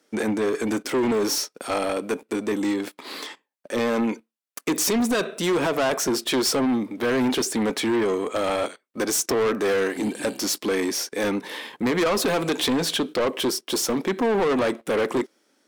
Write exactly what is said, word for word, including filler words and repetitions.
and the and the trueness uh, that, that they leave. And it seems that you have access to some very interesting material uh, that is stored there in, at this place, and maybe also have the chance to talk to to some people who are like directly